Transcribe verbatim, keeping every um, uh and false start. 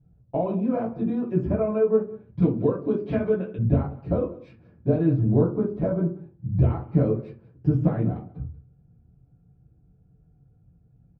All you have to do is head on over to work with kevin dot coach. That is work with kevin dot coach to sign up.